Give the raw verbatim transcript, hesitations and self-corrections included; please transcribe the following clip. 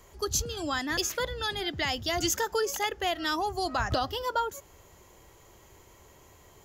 कुछ नहीं हुआ ना। इस पर उन्होंने रिप्लाई किया, जिसका कोई सर पैर ना हो वो बात। Talking about